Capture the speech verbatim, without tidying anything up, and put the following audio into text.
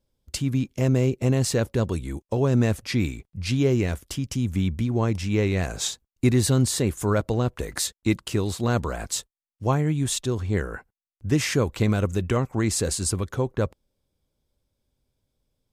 T V M A N S F W O M F G G A F T T V B Y G A S. It is unsafe for epileptics. It kills lab rats. Why are you still here? This show came out of the dark recesses of a coked-up